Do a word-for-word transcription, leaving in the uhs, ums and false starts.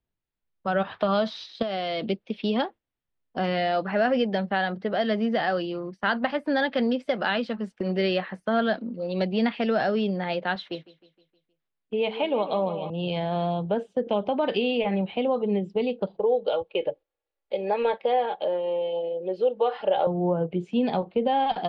ما روحتهاش آه، بت فيها. آه، وبحبها جدا فعلا، بتبقى لذيذة قوي. وساعات بحس ان انا كان نفسي ابقى عايشة في اسكندرية، حاساها ل- يعني مدينة حلوة قوي ان هيتعاش فيها. هي حلوة اه يعني آه، بس تعتبر ايه يعني حلوة بالنسبة لي كخروج او كده. انما كنزول بحر او بيسين او كده